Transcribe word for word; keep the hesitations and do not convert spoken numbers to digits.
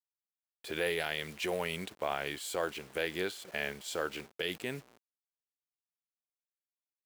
Today I am joined by Sergeant Vegas and Sergeant Bacon.